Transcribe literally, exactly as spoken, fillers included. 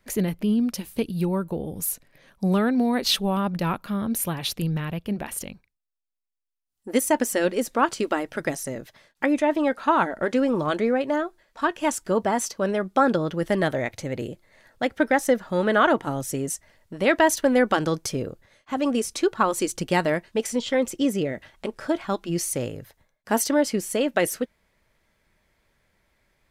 and a theme to fit your goals. Learn more at schwab.com slash thematic investing. This episode is brought to you by Progressive. Are you driving your car or doing laundry right now? Podcasts go best when they're bundled with another activity. Like Progressive home and auto policies, they're best when they're bundled too. Having these two policies together makes insurance easier and could help you save. Customers who save by switching